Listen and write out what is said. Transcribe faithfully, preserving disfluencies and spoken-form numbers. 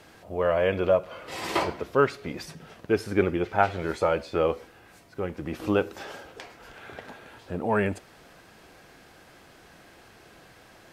where I ended up with the first piece. This is going to be the passenger side, so it's going to be flipped and oriented.